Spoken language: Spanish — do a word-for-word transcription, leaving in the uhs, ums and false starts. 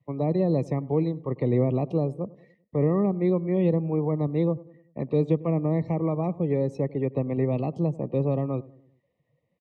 secundaria le hacían bullying porque le iba al Atlas, ¿no? Pero era un amigo mío y era muy buen amigo. Entonces yo, para no dejarlo abajo, yo decía que yo también le iba al Atlas. Entonces ahora nos